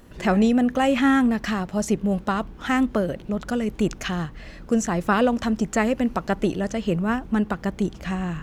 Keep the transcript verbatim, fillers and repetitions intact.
แถวนี้มันใกล้ห้างนะคะพอสิบโมงปั๊บห้างเปิดรถก็เลยติดค่ะคุณสายฟ้าลองทำจิตใจให้เป็นปกติแล้วจะเห็นว่ามันปกติค่ะ